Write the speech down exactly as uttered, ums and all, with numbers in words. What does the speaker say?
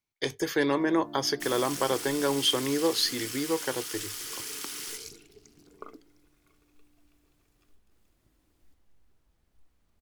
Este fenómeno hace que la lámpara tenga un sonido silbido característico.